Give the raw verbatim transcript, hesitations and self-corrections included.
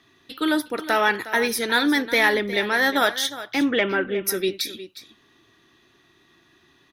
Los vehículos portaban, adicionalmente al emblema de Dodge, emblemas Mitsubishi.